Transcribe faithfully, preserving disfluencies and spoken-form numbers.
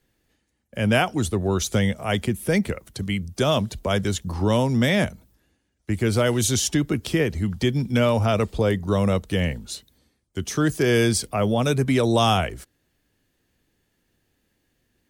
And that was the worst thing I could think of, to be dumped by this grown man, because I was a stupid kid who didn't know how to play grown-up games. The truth is, I wanted to be alive.